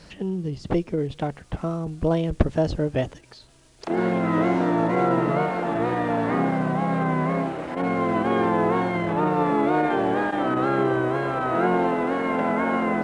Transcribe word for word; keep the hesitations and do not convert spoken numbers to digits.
The speaker is Doctor Tom Bland, Professor of Ethics.